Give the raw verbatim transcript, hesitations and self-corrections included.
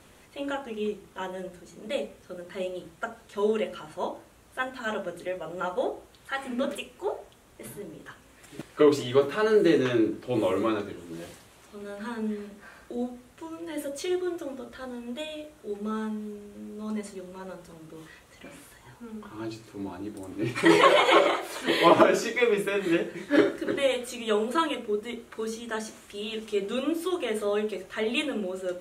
생각이 나는 도시인데 저는 다행히 딱 겨울에 가서 산타 할아버지를 만나고 사진도 찍고 했습니다. 그럼 혹시 이거 타는 데는 돈 얼마나 들었나요? 저는 한 오 분에서 칠 분 정도 타는데 오만 원에서 육만 원 정도 들었어요. 음. 강아지 돈 많이 버네. 와, 시급이 센데? 근데 지금 영상에 보디, 보시다시피 이렇게 눈 속에서 이렇게 달리는 모습